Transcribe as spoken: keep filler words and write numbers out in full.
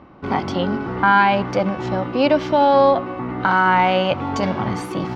thirteen. I didn't feel beautiful. I didn't want to see